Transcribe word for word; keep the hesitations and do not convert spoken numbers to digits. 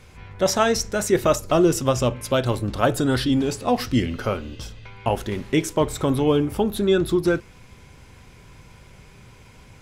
Das heißt, dass ihr fast alles, was ab zweitausenddreizehn erschienen ist, auch spielen könnt. Auf den Xbox-Konsolen funktionieren zusätzlich